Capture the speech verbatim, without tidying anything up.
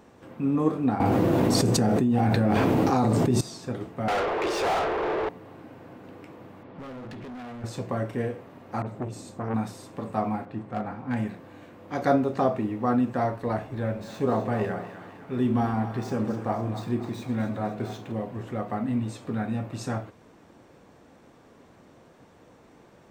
Nurna sejatinya adalah artis serba bisa. Lalu dikenal sebagai artis panas pertama di tanah air. Akan tetapi wanita kelahiran Surabaya lima Desember tahun seribu sembilan ratus dua puluh delapan ini sebenarnya bisa